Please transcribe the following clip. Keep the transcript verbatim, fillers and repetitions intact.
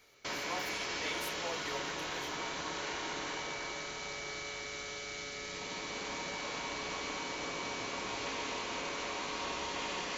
Fluffy baseball yogurt edition.